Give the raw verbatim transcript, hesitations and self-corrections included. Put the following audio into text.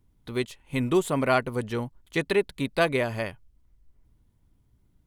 ਵਿੱਚ ਹਿੰਦੂ ਸਮਰਾਟ ਵਜੋਂ ਚਿਤਰਿਤ ਕੀਤਾ ਗਿਆ ਹੈ।